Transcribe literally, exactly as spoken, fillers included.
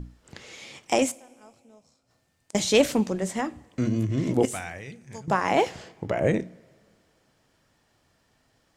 Er ist auch noch der Chef vom Bundesheer. Mhm, wobei, ist, wobei, wobei